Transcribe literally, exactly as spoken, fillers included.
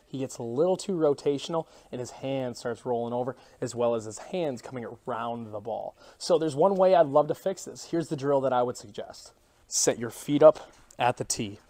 he gets a little too rotational and his hand starts rolling over, as well as his hands coming around the ball. So there's one way I'd love to fix this. Here's the drill that I would suggest. Set your feet up at the tee.